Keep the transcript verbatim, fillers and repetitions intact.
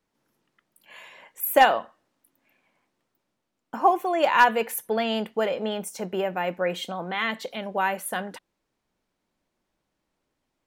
So, hopefully I've explained what it means to be a vibrational match and why sometimes